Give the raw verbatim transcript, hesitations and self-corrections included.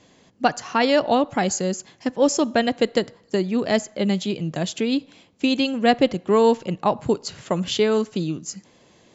But higher oil prices have also benefited the U S energy industry, feeding rapid growth in output from shale fields.